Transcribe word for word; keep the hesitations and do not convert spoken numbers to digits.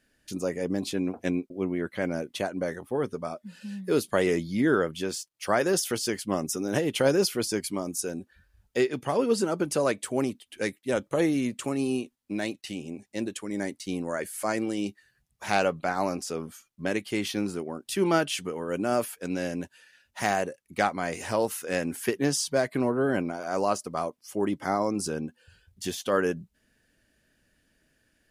Like I mentioned, and when we were kind of chatting back and forth about, mm-hmm. it was probably a year of just try this for six months and then, hey, try this for six months. And it, it probably wasn't up until like twenty, like, yeah, probably twenty nineteen into twenty nineteen, where I finally had a balance of medications that weren't too much, but were enough. And then had got my health and fitness back in order. And I, I lost about forty pounds and just started